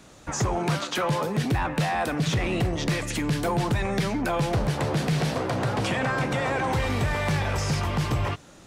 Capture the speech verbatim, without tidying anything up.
So much joy, now that I'm changed. If you know, then you know. Can I get a witness?